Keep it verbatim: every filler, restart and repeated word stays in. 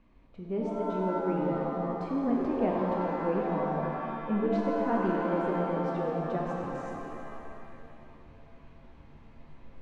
To this the Jew agreed, and the two went together to a great hall, in which the Kadi was administering justice.